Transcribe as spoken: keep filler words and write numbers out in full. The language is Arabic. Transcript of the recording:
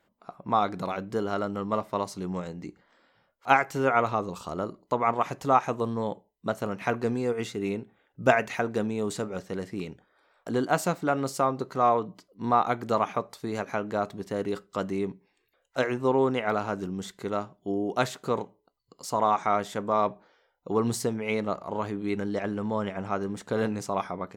ما أقدر أعدلها لأن الملف الأصلي مو عندي. أعتذر على هذا الخلل. طبعا راح تلاحظ أنه مثلا حلقة مية وعشرين بعد حلقة مية وسبعة وثلاثين للأسف، لأن الساوند كلاود ما أقدر أحط فيها الحلقات بتاريخ قديم. اعذروني على هذه المشكلة، وأشكر صراحة الشباب والمستمعين الرهيبين اللي علموني عن هذه المشكلة، لأني صراحة ما كنت